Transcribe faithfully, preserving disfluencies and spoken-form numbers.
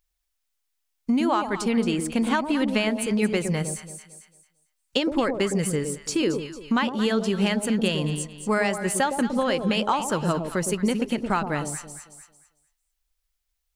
New opportunities can help you advance in your business. Import businesses, too, might yield you handsome gains, whereas the self-employed may also hope for significant progress.